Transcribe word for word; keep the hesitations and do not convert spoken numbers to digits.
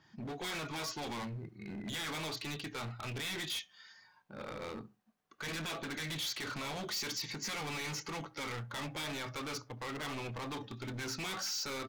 Буквально два слова. Я Ивановский Никита Андреевич, кандидат педагогических наук, сертифицированный инструктор компании Autodesk по программному продукту три дэ эс Max,